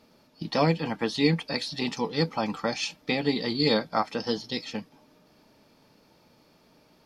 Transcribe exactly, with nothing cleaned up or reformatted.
He died in a presumed accidental airplane crash barely a year after his election.